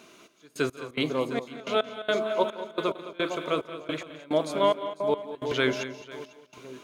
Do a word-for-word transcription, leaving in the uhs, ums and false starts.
wszyscy zdrodzy. Myślę, że okres gotowy przeprowadziliśmy mocno, bo że już